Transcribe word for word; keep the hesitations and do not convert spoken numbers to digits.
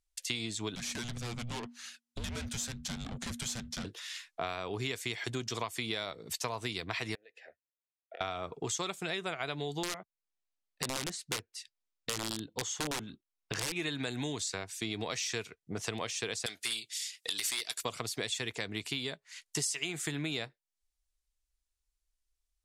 تيز والأشياء اللي من هذا النوع لمن تسجل وكيف تسجل، آه وهي في حدود جغرافية افتراضية ما حد يملكها. آه وسولفنا أيضا على موضوع أنه نسبة الأصول غير الملموسة في مؤشر مثل مؤشر إس إم بي اللي فيه أكبر خمسمائة شركة أمريكية تسعين بالمئة